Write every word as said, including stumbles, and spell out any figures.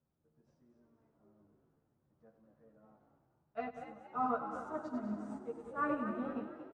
But this season, um, it definitely paid off. Excellent. Oh, it was such an exciting game.